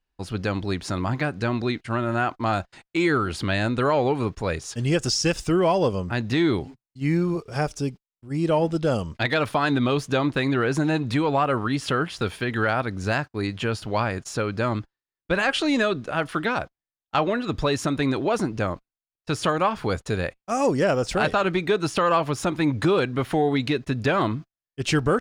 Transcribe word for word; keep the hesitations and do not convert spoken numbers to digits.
What's with Dumb Bleep Cinema? I got Dumb Bleeps running out my ears, man. They're all over the place. And you have to sift through all of them. I do. You have to read all the dumb. I got to find the most dumb thing there is and then do a lot of research to figure out exactly just why it's so dumb. But actually, you know, I forgot. I wanted to play something that wasn't dumb to start off with today. Oh, yeah, that's right. I thought it'd be good to start off with something good before we get to dumb. It's your birthday.